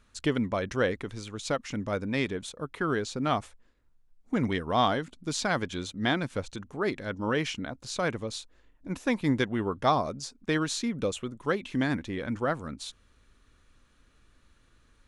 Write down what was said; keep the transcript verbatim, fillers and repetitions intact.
given by Drake of his reception by the natives are curious enough. When we arrived, the savages manifested great admiration at the sight of us, and thinking that we were gods, they received us with great humanity and reverence.